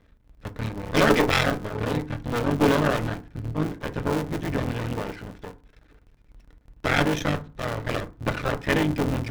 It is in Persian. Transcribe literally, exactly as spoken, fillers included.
حالا که بعد برای واقعا گلاه رحمت اون اتفاق که تو جامعه جهانی براشون افتاد. بعدش هم حالا به خاطر اینکه اونجا